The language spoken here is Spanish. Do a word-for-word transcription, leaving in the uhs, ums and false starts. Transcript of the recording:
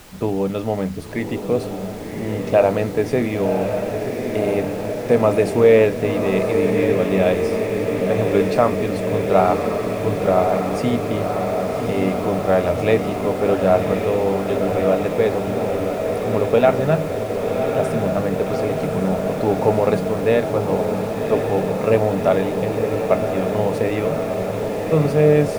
tuvo en los momentos críticos. Mm, claramente se vio eh, temas de suerte y de, y de individualidades. Por ejemplo, en Champions contra, contra el City, eh, contra el Atlético, pero ya cuando llegó un rival de peso como, como lo fue el Arsenal, lastimosamente pues el equipo no, no tuvo cómo responder. Cuando tocó remontar el, el, el partido no se dio. Entonces